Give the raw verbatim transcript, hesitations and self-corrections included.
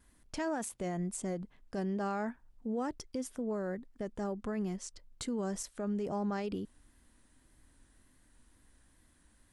Tell us then, said Gundar, what is the word that thou bringest to us from the Almighty?